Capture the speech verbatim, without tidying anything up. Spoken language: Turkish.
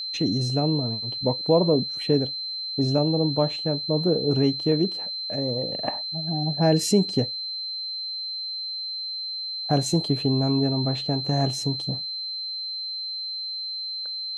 Şey İzlanda'nınki. Bak bu arada şeydir. İzlanda'nın başkentinin adı Reykjavik. Ee, Helsinki. Helsinki, Finlandiya'nın başkenti Helsinki.